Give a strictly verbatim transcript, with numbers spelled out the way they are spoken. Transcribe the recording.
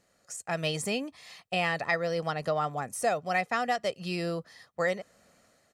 amazing, and I really want to go on one. So when I found out that you were in